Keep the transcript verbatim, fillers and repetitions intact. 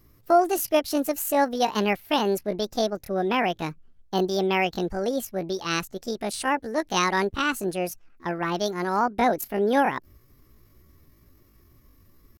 Full descriptions of Sylvia and her friends would be cabled to America, and the American police would be asked to keep a sharp lookout on passengers arriving on all boats from Europe.